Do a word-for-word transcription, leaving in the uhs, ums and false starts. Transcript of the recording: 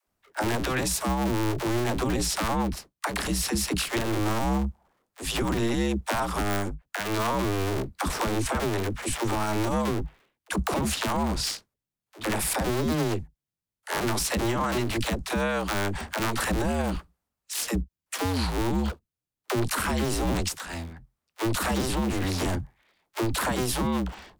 Un adolescent ou une adolescente agressé sexuellement, violé par un, un homme, parfois une femme, mais le plus souvent un homme, de confiance, de la famille, un enseignant, un éducateur, un entraîneur, c'est toujours une trahison extrême, une trahison du lien, une trahison